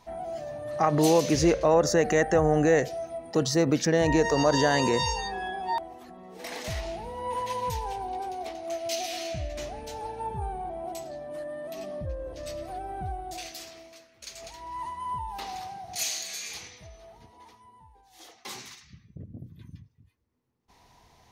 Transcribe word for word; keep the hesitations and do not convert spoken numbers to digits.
अब वो किसी और से कहते होंगे तुझसे बिछड़ेंगे तो मर जाएंगे।